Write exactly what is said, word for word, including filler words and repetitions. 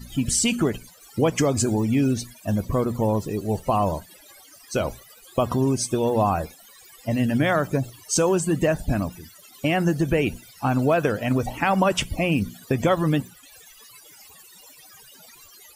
keep secret what drugs it will use and the protocols it will follow. So, Buckaloo is still alive. And in America, so is the death penalty and the debate on whether and with how much pain the government